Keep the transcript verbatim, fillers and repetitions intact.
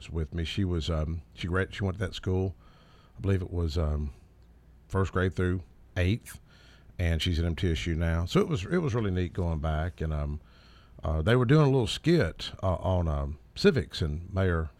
with me. She was um, she read, she went to that school. I believe it was um, first grade through eighth, and she's at M T S U now. So it was it was really neat going back, and um, uh, they were doing a little skit uh, on um, civics, and Mayor